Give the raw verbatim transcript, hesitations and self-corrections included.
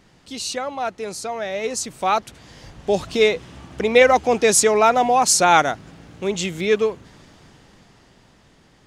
O que chama a atenção é esse fato, porque primeiro aconteceu lá na Moaçara, um indivíduo